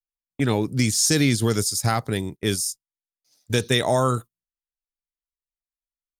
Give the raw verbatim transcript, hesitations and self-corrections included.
you know, these cities where this is happening is that they are